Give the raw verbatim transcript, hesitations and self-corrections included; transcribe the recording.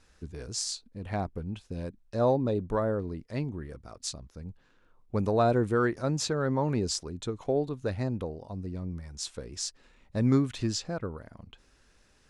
this, it happened that Elle made Brierly angry about something when the latter very unceremoniously took hold of the handle on the young man's face and moved his head around.